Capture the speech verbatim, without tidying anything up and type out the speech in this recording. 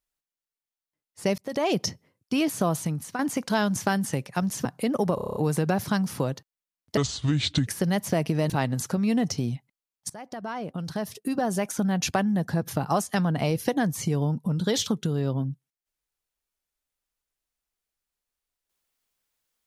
Save the date! Deal Sourcing zwanzig dreiundzwanzig am in Oberursel bei Frankfurt. Das wichtigste Netzwerkevent Finance Community. Seid dabei und trefft über sechshundert spannende Köpfe aus M und A, Finanzierung und Restrukturierung.